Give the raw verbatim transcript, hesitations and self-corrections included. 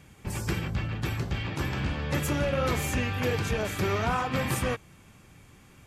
It's a little secret just for Robinson.